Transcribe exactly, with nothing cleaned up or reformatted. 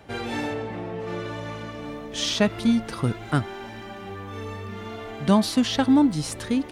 Chapitre un. Dans ce charmant district